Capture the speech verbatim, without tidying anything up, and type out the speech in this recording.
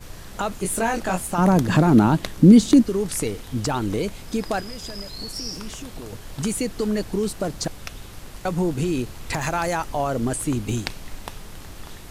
अब इस्राएल का सारा घराना निश्चित रूप से जान ले कि परमेश्वर ने उसी यीशु को जिसे तुमने क्रूस पर प्रभु भी ठहराया और मसीह भी।